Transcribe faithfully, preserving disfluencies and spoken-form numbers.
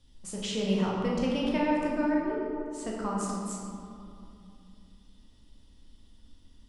Isn't she any help in taking care of the garden? Said Constance.